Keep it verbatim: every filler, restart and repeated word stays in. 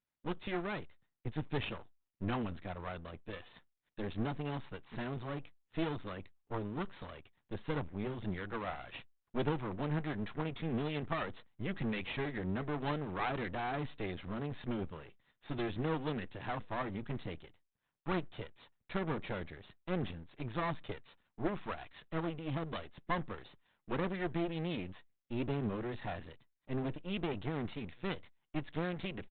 Look to your right. It's official. No one's got a ride like this. There's nothing else that sounds like, feels like, or looks like the set of wheels in your garage. With over one hundred twenty-two million parts, you can make sure your number one ride or die stays running smoothly, so there's no limit to how far you can take it. Brake kits, turbochargers, engines, exhaust kits, roof racks, L E D headlights, bumpers, whatever your baby needs, eBay Motors has it. And with eBay Guaranteed Fit, it's guaranteed to